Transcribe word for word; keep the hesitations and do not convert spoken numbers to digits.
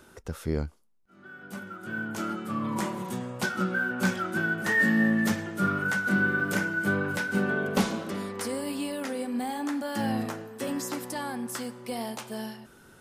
dafür. Do you remember things we've done together?